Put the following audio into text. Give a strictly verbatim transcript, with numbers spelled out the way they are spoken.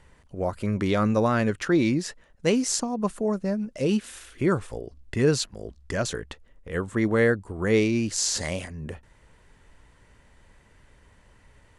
Walking beyond the line of trees, they saw before them a fearful, dismal desert, everywhere gray sand.